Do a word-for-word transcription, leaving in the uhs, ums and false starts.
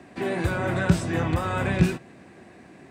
Qué ganas de amar el